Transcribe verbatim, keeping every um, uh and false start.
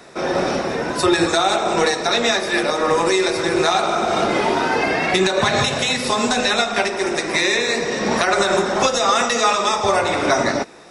சொல்லியிருந்தார். உங்களுடைய தலைமை ஆசிரியர் அவரோட உரையில சொல்லியிருந்தார், இந்த பள்ளிக்கு சொந்த நிலம் கிடைக்கிறதுக்கு கடந்த முப்பது ஆண்டு காலமா போராடிட்டு இருக்காங்க.